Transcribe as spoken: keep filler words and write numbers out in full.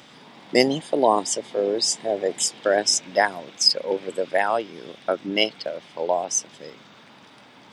Many philosophers have expressed doubts over the value of meta-philosophy.